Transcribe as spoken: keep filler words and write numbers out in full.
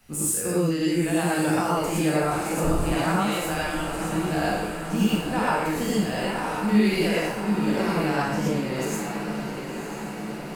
under det här med allt hela liksom, han är så här som gillar rutiner. Nu är det hur han är till